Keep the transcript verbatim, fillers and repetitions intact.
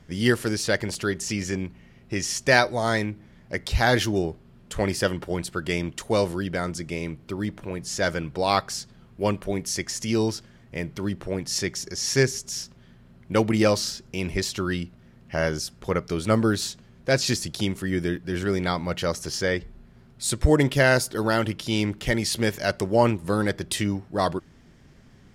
the year for the second straight season. His stat line, a casual twenty-seven points per game, twelve rebounds a game, three point seven blocks, one point six steals, and three point six assists. Nobody else in history has put up those numbers. That's just Hakeem for you. There, there's really not much else to say. Supporting cast around Hakeem: Kenny Smith at the one, Vern at the two, Robert